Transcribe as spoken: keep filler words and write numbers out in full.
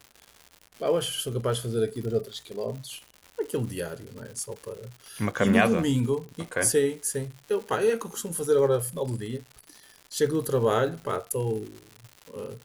Pá, eu acho que sou capaz de fazer aqui dois ou três quilómetros. Aquele diário, não é? Só para... Uma caminhada? E no domingo, okay. sim, sim. Eu, pá, é o que eu costumo fazer agora no final do dia. Chego do trabalho, pá, estou uh,